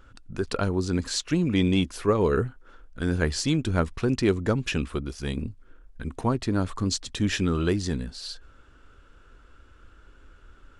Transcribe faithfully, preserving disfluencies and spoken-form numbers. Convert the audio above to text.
that I was an extremely neat thrower, and that I seemed to have plenty of gumption for the thing, and quite enough constitutional laziness.